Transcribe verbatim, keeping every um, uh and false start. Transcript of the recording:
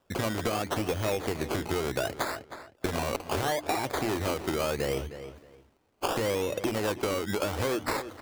It comes down to the health of the computer guys. You know, how actually healthy are they? So, you know, like the, the Hertz